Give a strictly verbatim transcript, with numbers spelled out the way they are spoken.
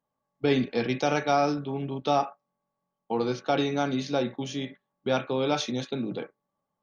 Behin herritarrak ahaldunduta, ordezkariengan isla ikusi beharko dela sinesten dute.